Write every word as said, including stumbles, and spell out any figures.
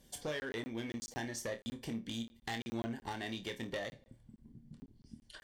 player in women's tennis that you can beat anyone on any given day?